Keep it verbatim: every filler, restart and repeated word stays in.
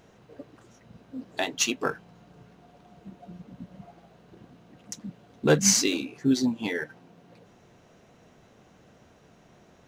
and cheaper. Let's see who's in here.